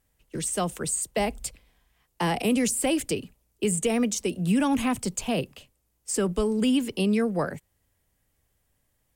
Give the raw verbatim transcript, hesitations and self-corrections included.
your self-respect, uh, and your safety is damage that you don't have to take. So believe in your worth.